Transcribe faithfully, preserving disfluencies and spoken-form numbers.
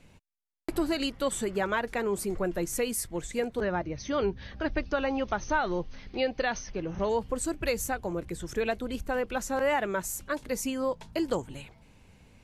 Estos delitos ya marcan un cincuenta y seis por ciento de variación respecto al año pasado, mientras que los robos por sorpresa, como el que sufrió la turista de Plaza de Armas, han crecido el doble.